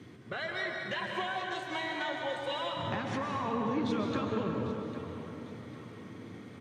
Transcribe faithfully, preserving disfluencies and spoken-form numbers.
Baby, that's right, this man knows what's up. After all, these are a couple of